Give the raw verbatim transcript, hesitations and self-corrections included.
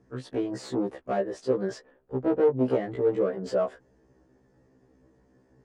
First being soothed by the stillness, Popopo began to enjoy himself.